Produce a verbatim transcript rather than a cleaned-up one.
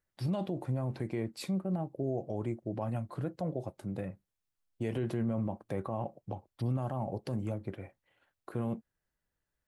누나도 그냥 되게 친근하고 어리고 마냥 그랬던 것 같은데, 예를 들면 막 내가 막 누나랑 어떤 이야기를 해. 그런,